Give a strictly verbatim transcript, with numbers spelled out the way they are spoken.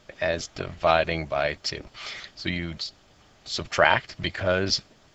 as dividing by two. So you'd subtract because